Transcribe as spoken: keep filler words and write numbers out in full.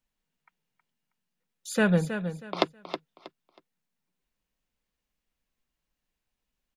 Seven. Seven. Seven.